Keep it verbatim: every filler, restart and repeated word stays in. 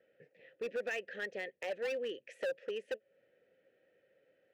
We provide content every week, so please support